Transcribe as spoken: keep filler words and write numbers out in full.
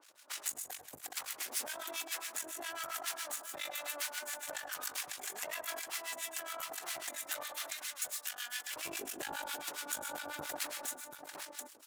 Never